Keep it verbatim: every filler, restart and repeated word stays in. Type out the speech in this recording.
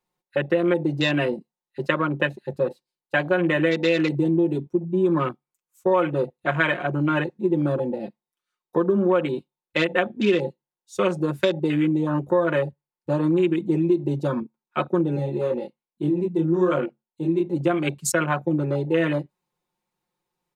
e temedde jeenayi e capan tati e tati caggal nde leyɗele denduɗe puɗɗima folde e haare adunare ɗiɗi mere nde ko ɗum waɗi e ɗaɓɓire sosde fedde windiyankore daraniɓe ƴellidde jaam hakkunde leyɗele ƴellidde luural ƴellidde jaam e kisal hakkunde leyɗele